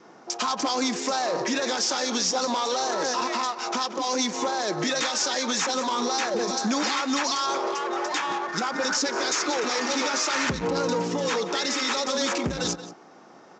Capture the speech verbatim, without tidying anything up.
Hop out, he flat. Beat, I got shot, he was yelling my legs. Hop, hop out, he flat. Beat, I got shot, he was yelling my legs. New I, new I. Y'all better check that school. Like, he got shot, he was dead on the floor. Little daddy, see, y'all know we keep that.